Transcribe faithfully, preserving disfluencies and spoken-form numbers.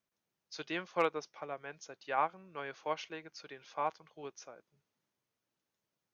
Zudem fordert das Parlament seit Jahren neue Vorschläge zu den Fahrt- und Ruhezeiten.